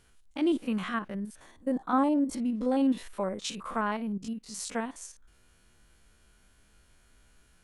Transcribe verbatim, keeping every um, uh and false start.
anything happens, then I am to be blamed for it," she cried in deep distress.